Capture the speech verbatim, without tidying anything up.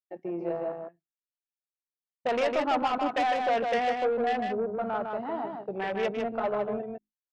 नतीजा है। चलिए तो हम आपको तैयार करते हैं, कोई नया ग्रुप बनाते हैं। तो मैं भी अपने कॉलोनी में